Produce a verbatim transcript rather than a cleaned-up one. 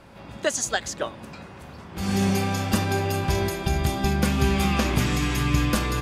This is Lex Go.